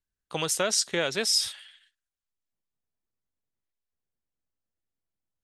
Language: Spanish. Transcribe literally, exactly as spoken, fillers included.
¿Cómo estás? ¿Qué haces?